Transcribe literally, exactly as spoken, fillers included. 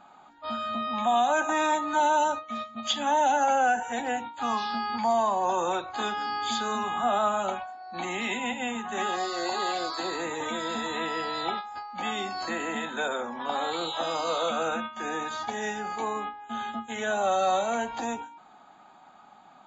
मरना चाहे तो मौत सुहानी दे दे, बीते लम्हात से वो याद